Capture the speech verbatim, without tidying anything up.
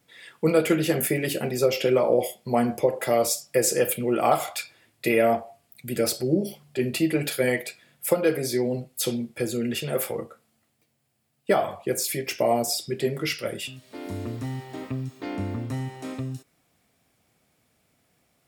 Und natürlich empfehle ich an dieser Stelle auch meinen Podcast S F null acht, der, wie das Buch, den Titel trägt, von der Vision zum persönlichen Erfolg. Ja, jetzt viel Spaß mit dem Gespräch.